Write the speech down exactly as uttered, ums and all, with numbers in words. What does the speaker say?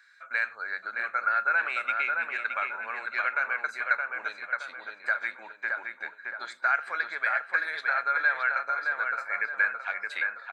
Plan হয়ে যায়। যদি ওটা না দাঁড়ায় আমি এদিকে এগিয়ে যেতে পারবো, কারণ ওই জায়গাটা আমি একটা সেটআপ করে নিচ্ছি চাকরি করতে করতে। তো তার ফলে কি হবে, এক ফলে না দাঁড়ালে আমার একটা সাইডে প্ল্যান থাকছে।